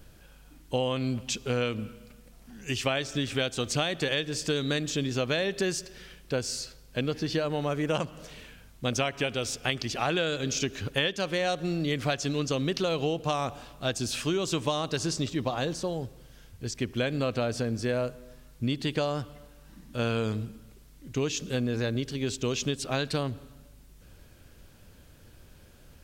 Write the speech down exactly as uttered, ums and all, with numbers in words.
Und äh, ich weiß nicht, wer zurzeit der älteste Mensch in dieser Welt ist. Das ändert sich ja immer mal wieder. Man sagt ja, dass eigentlich alle ein Stück älter werden, jedenfalls in unserem Mitteleuropa, als es früher so war. Das ist nicht überall so. Es gibt Länder, da ist ein sehr niedriger, äh, durch, ein sehr niedriges Durchschnittsalter.